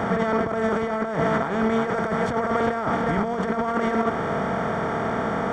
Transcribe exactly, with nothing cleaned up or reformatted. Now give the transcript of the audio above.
ഞാൻ പറയുകയാണ്, ആത്മീയത കച്ചവടമല്ല, വിമോചനമാണ് എന്ന്.